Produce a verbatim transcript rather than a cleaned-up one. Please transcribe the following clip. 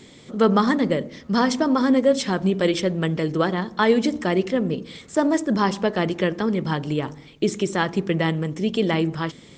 व महानगर भाजपा महानगर छावनी परिषद मंडल द्वारा आयोजित कार्यक्रम में समस्त भाजपा कार्यकर्ताओं ने भाग लिया। इसके साथ ही प्रधानमंत्री के लाइव भाषण